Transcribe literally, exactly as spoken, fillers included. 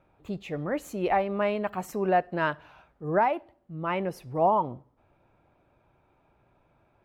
Teacher Mercy, ay may nakasulat na right minus wrong.